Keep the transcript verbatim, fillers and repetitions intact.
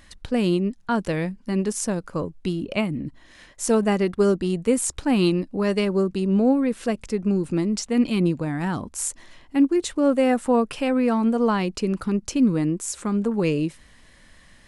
plane other than the circle B N, so that it will be this plane where there will be more reflected movement than anywhere else, and which will therefore carry on the light in continuance from the wave